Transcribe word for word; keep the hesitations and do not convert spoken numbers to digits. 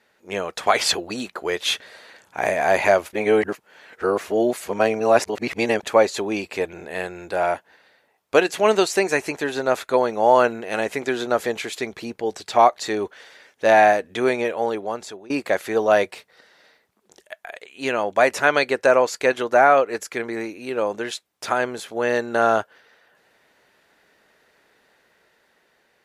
you know, twice a week, which I, I have been going her full for my last little meeting him twice a week, and and uh, but it's one of those things. I think there's enough going on, and I think there's enough interesting people to talk to that doing it only once a week, I feel like, you know, by the time I get that all scheduled out, it's going to be, you know, there's times when. Uh,